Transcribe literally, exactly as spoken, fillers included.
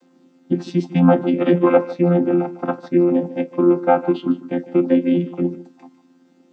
Il sistema di regolazione della trazione è collocato sul tetto dei veicoli.